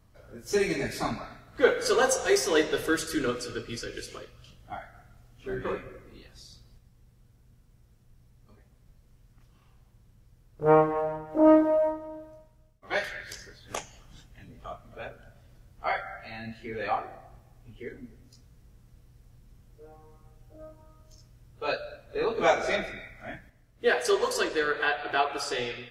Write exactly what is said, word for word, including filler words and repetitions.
It's sitting in there somewhere. Good. So let's isolate the first two notes of the piece I just played. All right. Sure. Ready? Yes. Okay. Okay. And we talked about it. All right. And here they are. You hear them. But they look about the same to me, right? Yeah. So it looks like they're at about the same